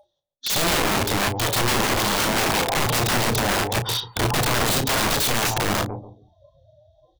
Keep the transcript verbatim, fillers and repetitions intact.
solo un attimo potremmo andare completamente alto per poter visitare la zona fondo.